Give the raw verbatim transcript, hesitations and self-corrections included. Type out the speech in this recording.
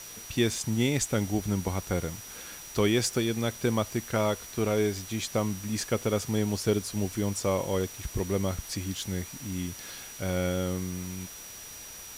pies nie jest tam głównym bohaterem. To jest to jednak tematyka, która jest gdzieś tam bliska teraz mojemu sercu, mówiąca o jakichś problemach psychicznych i um,